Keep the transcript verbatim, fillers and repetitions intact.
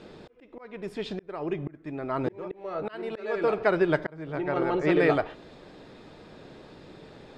ವೈಯಕ್ತಿಕವಾಗಿ ಡಿಸಿಷನ್ ಇದ್ರೆ ಅವ್ರಿಗೆ ಬಿಡ್ತೀನಿ ನಾನು. ನಾನಿಲ್ಲ ಇವತ್ತು ಕರೆದಿಲ್ಲ ಕರೆದಿಲ್ಲ ಇಲ್ಲ ಇಲ್ಲ